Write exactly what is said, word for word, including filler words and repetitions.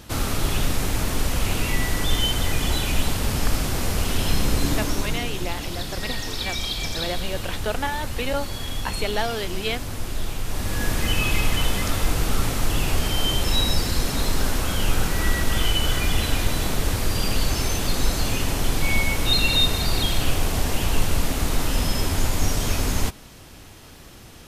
Está muy buena y la, la enfermera es una, una enfermera medio trastornada, pero hacia el lado del bien.